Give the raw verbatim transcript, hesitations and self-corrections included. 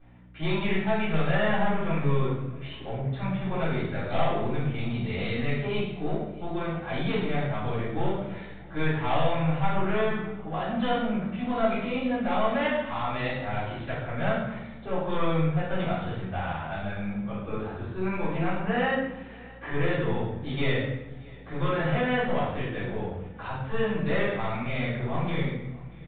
비행기를 타기 전에 하루 정도 피, 엄청 피곤하게 있다가 오는 비행기 내내 깨있고 혹은 아예 그냥 자버리고 그 다음 하루를 완전 피곤하게 깨있는 다음에 밤에 자기 시작하면 조금 패턴이 맞춰진다라는 것도 자주 쓰는 거긴 한데 그래도 이게 그거는 해외에서 왔을 때고 같은 내 방의 그 환경이